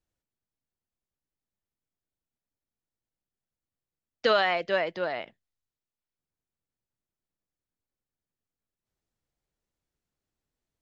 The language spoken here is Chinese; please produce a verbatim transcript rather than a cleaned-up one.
对对对。